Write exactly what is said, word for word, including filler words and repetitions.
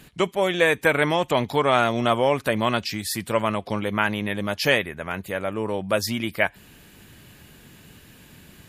Dopo il terremoto, ancora una volta i monaci si trovano con le mani nelle macerie davanti alla loro basilica